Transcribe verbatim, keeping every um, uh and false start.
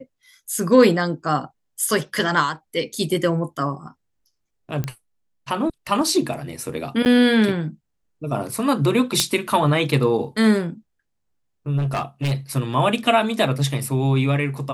すごいなんか、ストイックだなって聞いてて思ったわ。あ、たの、楽しいからね、それが。うーん、だから、そんな努力してる感はないけど、うん、なんかね、その周りから見たら確かにそう言われること